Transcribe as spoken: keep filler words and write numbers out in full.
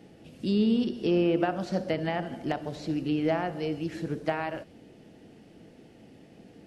y eh, vamos a tener la posibilidad de disfrutar